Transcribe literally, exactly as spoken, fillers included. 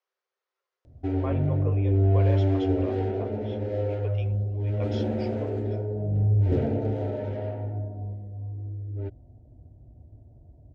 Mai no calien quaresmes premeditades, ni patir incomoditats subsolemnes.